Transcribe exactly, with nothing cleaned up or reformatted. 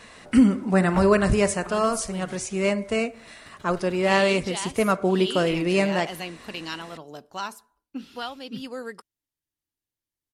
Bueno, muy buenos días a todos, señor presidente, autoridades del Sistema Público de Vivienda.